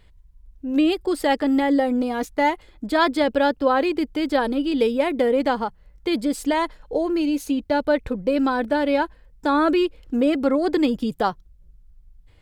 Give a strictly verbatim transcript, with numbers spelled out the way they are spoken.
में कुसै कन्नै लड़ने आस्तै ज्हाजै परा तोआरी दित्ते जाने गी लेइयै डरे दा हा ते जिसलै ओह् मेरी सीटा पर ठुड्डे मारदा रेहा तां बी में बरोध नेईं कीता।